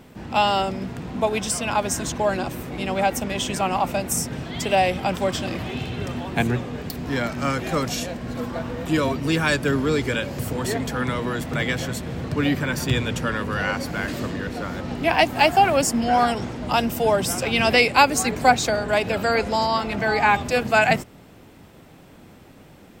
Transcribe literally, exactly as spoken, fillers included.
Um, but we just didn't obviously score enough. You know, we had some issues on offense today, unfortunately. Henry? Yeah, uh, Coach, you know, Lehigh, they're really good at forcing turnovers, but I guess just what do you kind of see in the turnover aspect from your side? Yeah, I, I thought it was more unforced. You know, they obviously pressure, right? They're very long and very active, but I